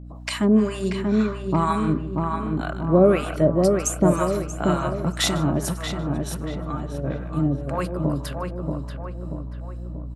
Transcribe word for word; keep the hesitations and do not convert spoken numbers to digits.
Can we, can we um, um, worry that worry some of uh, actioners, actioners will either, you know, boycott, boycott, boycott, boycott.